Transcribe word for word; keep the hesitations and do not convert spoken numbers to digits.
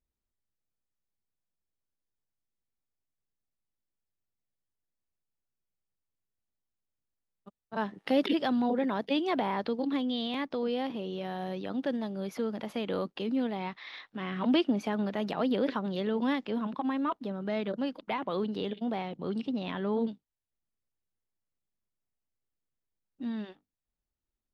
À, cái thuyết âm mưu đó nổi tiếng á bà, tôi cũng hay nghe á. Tôi á thì ờ, vẫn tin là người xưa người ta xây được kiểu như là, mà không biết người sao người ta giỏi dữ thần vậy luôn á, kiểu không có máy móc gì mà bê được mấy cái cục đá bự như vậy luôn á bà, bự như cái nhà luôn. Ừ.